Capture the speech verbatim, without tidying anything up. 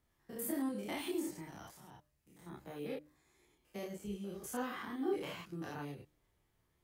بس أنا ودي الحين يصير على الأطفال. طيب قالت لي صراحة أنا ما أبي أحد من قرايبي